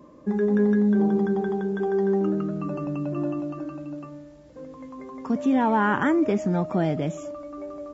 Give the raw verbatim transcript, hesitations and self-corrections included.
こちらはアンデスの声です。